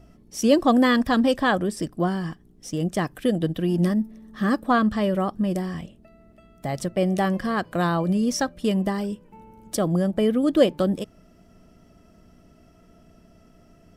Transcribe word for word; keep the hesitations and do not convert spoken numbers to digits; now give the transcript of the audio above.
เสียงของนางทำให้ข้ารู้สึกว่าเสียงจากเครื่องดนตรีนั้นหาความไพเราะไม่ได้แต่จะเป็นดังข้ากล่าวนี้สักเพียงใดเจ้าเมืองไปรู้ด้วยตนเอง